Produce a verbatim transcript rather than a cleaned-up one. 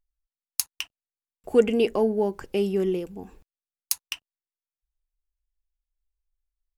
Kudni owuok ei olemo